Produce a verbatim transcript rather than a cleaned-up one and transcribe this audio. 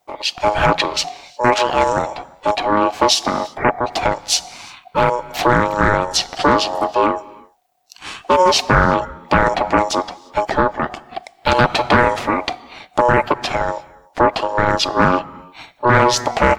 and hedges, moving inland into a vista of purple tents and flowering lawns closing the view. In the spiral, down to Brenzett and Coburg, and up to Darnford, the market town, fourteen miles away, rose the